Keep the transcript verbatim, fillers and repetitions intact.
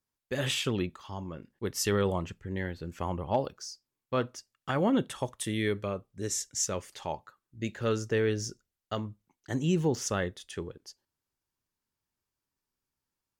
especially common with serial entrepreneurs and founderholics. But I want to talk to you about this self-talk because there is um, an evil side to it.